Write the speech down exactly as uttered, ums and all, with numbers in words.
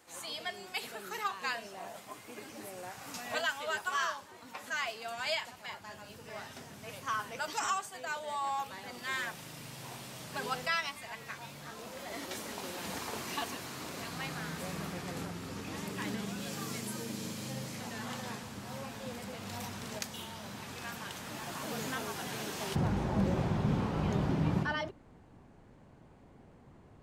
สีมันไม่ค่อยเท่ากันวันหลังว่าต้องเอาไข่ย้อยอ่ะแปะตรงนี้ด้วยแล้วก็เอาสตาร์วอร์มเป็นหน้าเหมือนวอดก้าไงใส่อากาศยังไม่มาอะไร